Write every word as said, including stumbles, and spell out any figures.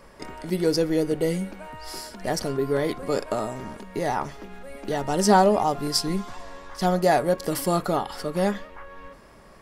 videos every other day. That's gonna be great. But um, yeah, yeah. By the title, obviously, time to get ripped the fuck off. Okay.